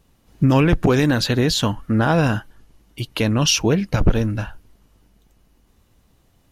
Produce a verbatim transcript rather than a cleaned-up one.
no le pueden hacer eso, nada. y que no suelta prenda.